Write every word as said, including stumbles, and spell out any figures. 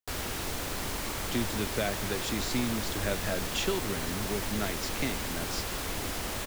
due to the fact that she seems to have had children with Knight's King. That's